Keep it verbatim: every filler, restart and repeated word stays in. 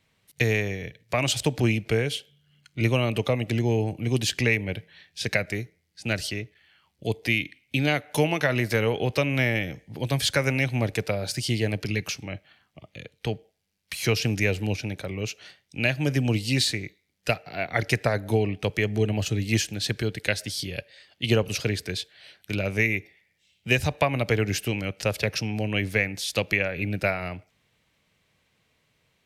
ε, πάνω σε αυτό που είπες, λίγο να το κάνουμε και λίγο, λίγο disclaimer σε κάτι στην αρχή, ότι είναι ακόμα καλύτερο όταν, ε, όταν φυσικά δεν έχουμε αρκετά στοιχεία για να επιλέξουμε ε, το ποιος συνδυασμός είναι καλός, να έχουμε δημιουργήσει τα αρκετά goal τα οποία μπορεί να μας οδηγήσουν σε ποιοτικά στοιχεία γύρω από τους χρήστες. Δηλαδή, δεν θα πάμε να περιοριστούμε ότι θα φτιάξουμε μόνο events τα οποία είναι τα,